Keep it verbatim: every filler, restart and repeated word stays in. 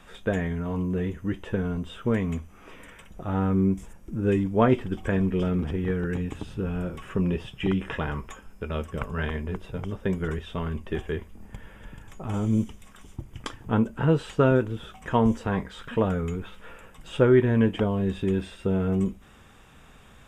down on the return swing. Um, the weight of the pendulum here is uh, from this G clamp that I've got round it, so nothing very scientific. Um, and as those contacts close, so it energizes um,